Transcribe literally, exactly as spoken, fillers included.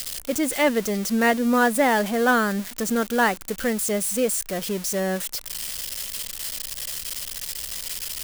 "It is evident Mademoiselle Helene does not like the Princess Ziska," he observed.